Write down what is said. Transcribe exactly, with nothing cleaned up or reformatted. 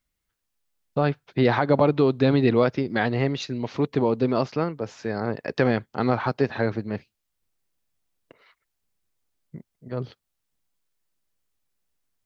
طيب هي حاجة برضو قدامي دلوقتي، مع ان هي مش المفروض تبقى قدامي اصلا، بس يعني تمام انا حطيت حاجة في دماغي. يلا.